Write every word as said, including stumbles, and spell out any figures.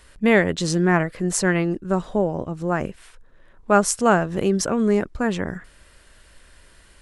Marriage is a matter concerning the whole of life, whilst love aims only at pleasure.